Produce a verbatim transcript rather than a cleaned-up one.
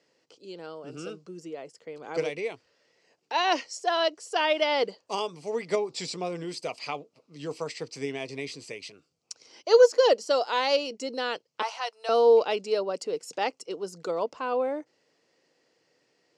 you know, and mm-hmm. some boozy ice cream. I Good would, idea. Ah, so excited. Um, before we go to some other new stuff, how your first trip to the Imagination Station? It was good. So I did not, I had no idea what to expect. It was girl power.